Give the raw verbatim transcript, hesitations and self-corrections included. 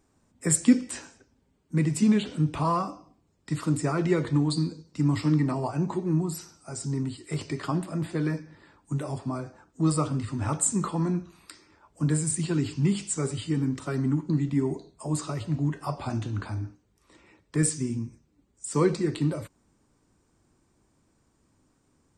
Es gibt medizinisch ein paar Differentialdiagnosen, die man schon genauer angucken muss, also nämlich echte Krampfanfälle und auch mal Ursachen, die vom Herzen kommen. Und das ist sicherlich nichts, was ich hier in einem drei Minuten Video ausreichend gut abhandeln kann. Deswegen sollte Ihr Kind auf